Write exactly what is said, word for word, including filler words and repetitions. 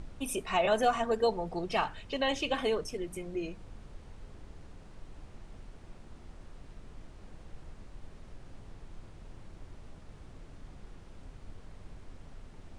一起拍，然后最后还会给我们鼓掌，真的是一个很有趣的经历。